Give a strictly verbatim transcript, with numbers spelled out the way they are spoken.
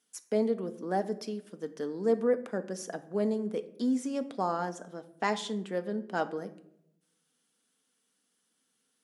Spend it with levity for the deliberate purpose of winning the easy applause of a fashion-driven public.